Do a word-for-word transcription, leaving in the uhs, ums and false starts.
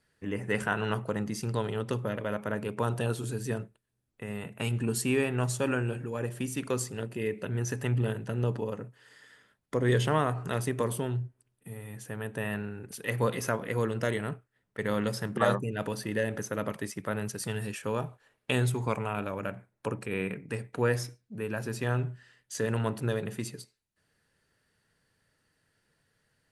les dejan unos cuarenta y cinco minutos para, para, para que puedan tener su sesión. Eh, e inclusive no solo en los lugares físicos, sino que también se está implementando por, por videollamada, así por Zoom. Eh, se meten, es, vo- es, a- es voluntario, ¿no? Pero los empleados Claro. tienen la posibilidad de empezar a participar en sesiones de yoga en su jornada laboral, porque después de la sesión se ven un montón de beneficios.